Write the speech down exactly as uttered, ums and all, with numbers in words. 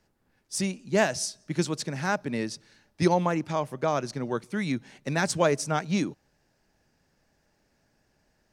See, yes, because what's going to happen is the almighty power for God is going to work through you, and that's why it's not you.